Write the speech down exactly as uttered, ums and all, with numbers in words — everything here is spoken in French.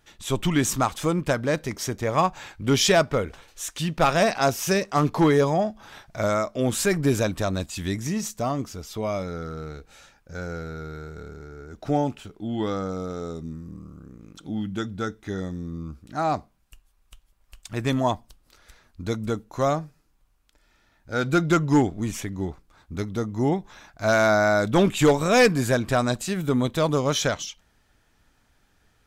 sur tous les smartphones, tablettes, et cetera de chez Apple. Ce qui paraît assez incohérent. Euh, on sait que des alternatives existent, hein, que ce soit euh, euh, Quant ou, euh, ou DuckDuck... Euh, ah Aidez-moi. DuckDuck quoi euh, DuckDuckGo, oui c'est Go. DuckDuckGo. Euh, donc il y aurait des alternatives de moteurs de recherche.